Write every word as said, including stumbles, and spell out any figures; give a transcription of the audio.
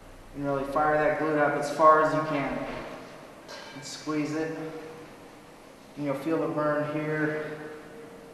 And really fire that glute up as far as you can. And squeeze it. And you'll feel the burn here